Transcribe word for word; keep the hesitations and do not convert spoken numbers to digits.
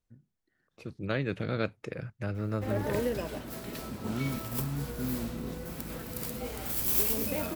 ちょっと難易度高かったよ。なぞなぞみたいな。